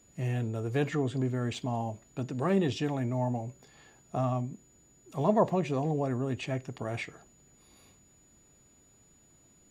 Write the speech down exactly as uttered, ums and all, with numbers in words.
and uh, the ventricle is going to be very small, but the brain is generally normal. Um, a lumbar puncture is the only way to really check the pressure.